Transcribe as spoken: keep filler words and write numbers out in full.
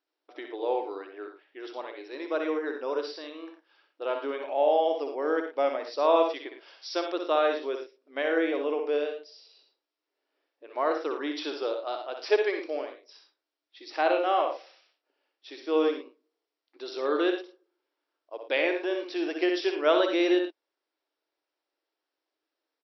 people over, and you're you're just wondering, is anybody over here noticing that I'm doing all the work by myself? You can sympathize with Mary a little bit. And Martha reaches a, a, a tipping point. She's had enough. She's feeling deserted, abandoned to the kitchen, relegated.